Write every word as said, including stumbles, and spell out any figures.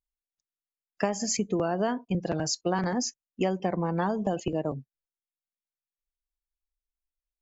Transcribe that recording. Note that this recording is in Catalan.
Casa situada entre les Planes i el termenal del Figaró.